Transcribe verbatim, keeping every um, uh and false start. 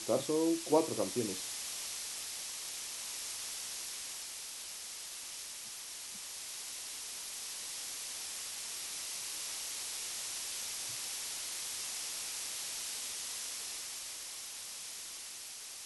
Son cuatro canciones.